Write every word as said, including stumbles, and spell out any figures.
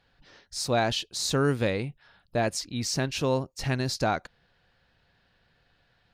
slash survey. That's essential tennis dot com.